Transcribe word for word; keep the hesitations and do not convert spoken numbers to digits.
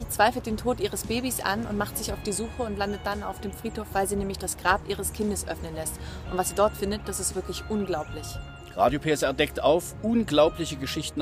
Sie zweifelt den Tod ihres Babys an und macht sich auf die Suche und landet dann auf dem Friedhof, weil sie nämlich das Grab ihres Kindes öffnen lässt. Und was sie dort findet, das ist wirklich unglaublich. Radio P S R deckt auf unglaubliche Geschichten